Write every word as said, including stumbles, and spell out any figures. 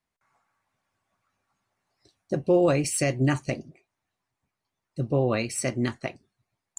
The boy said nothing. The boy said nothing.